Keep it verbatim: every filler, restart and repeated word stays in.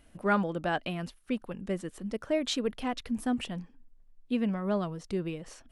grumbled about Anne's frequent visits and declared she would catch consumption. Even Marilla was dubious.